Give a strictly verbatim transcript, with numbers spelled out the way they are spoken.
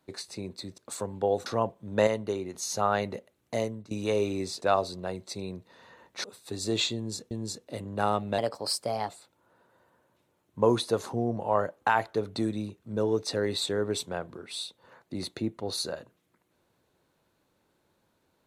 sixteen from both Trump-mandated signed N D As twenty nineteen, physicians and non-medical staff, most of whom are active-duty military service members, these people said.